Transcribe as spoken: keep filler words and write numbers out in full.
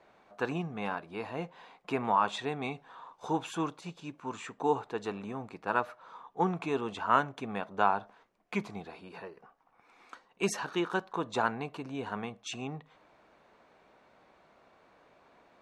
ترین معیار یہ ہے کہ معاشرے میں خوبصورتی کی پرشکوہ تجلیوں کی طرف ان کے رجحان کی مقدار کتنی رہی ہے۔ اس حقیقت کو جاننے کے لیے ہمیں چین